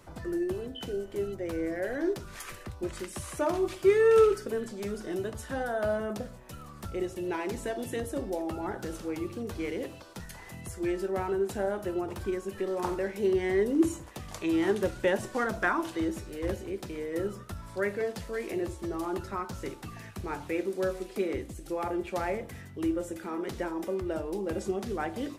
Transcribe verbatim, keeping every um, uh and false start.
blue, pink in there, which is so cute for them to use in the tub. It is ninety-seven cents at Walmart. That's where you can get it. Swirls it around in the tub. They want the kids to feel it on their hands. And the best part about this is it is fragrance free and it's non-toxic. My favorite word for kids. Go out and try it. Leave us a comment down below. Let us know if you like it.